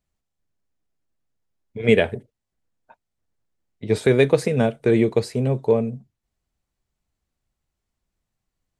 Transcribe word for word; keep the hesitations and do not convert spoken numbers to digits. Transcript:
Mira, yo soy de cocinar, pero yo cocino con